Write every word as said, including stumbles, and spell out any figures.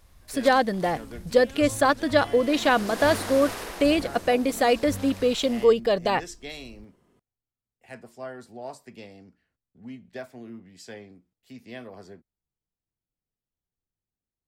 सजा दिंदा ऐ, जद् के सत्त जां ओह्दे शा मता स्कोर तेज एपेंडिसाइटिस दी पेशेनगोई करदा ऐ। Had the Flyers lost the game, we definitely would be saying Keith Yandle has a